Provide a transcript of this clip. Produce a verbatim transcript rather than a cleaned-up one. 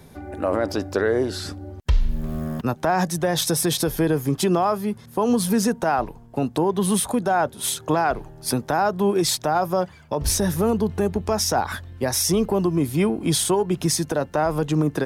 noventa e três. Na tarde desta sexta-feira, vinte e nove, fomos visitá-lo, com todos os cuidados, claro. Sentado estava observando o tempo passar. E assim, quando me viu e soube que se tratava de uma entrevista,